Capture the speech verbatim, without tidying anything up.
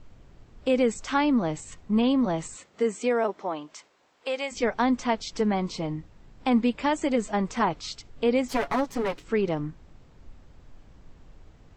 It is timeless, nameless, the zero point. It is your untouched dimension. And because it is untouched, it is your ultimate freedom.